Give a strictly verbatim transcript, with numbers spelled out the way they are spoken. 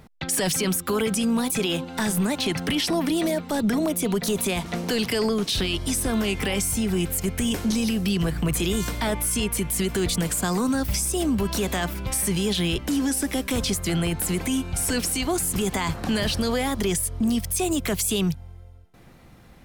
Совсем скоро День матери, а значит, пришло время подумать о букете. Только лучшие и самые красивые цветы для любимых матерей от сети цветочных салонов «семь букетов». Свежие и высококачественные цветы со всего света. Наш новый адрес – Нефтяников семь.